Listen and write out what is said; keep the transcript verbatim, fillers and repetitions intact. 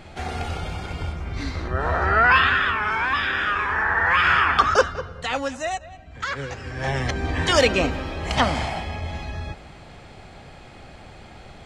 That was it? Do it again.